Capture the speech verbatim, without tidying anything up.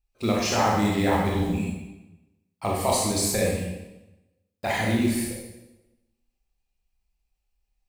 أطلق شعبي ليعبدوني. الفصل الثاني. تحريف.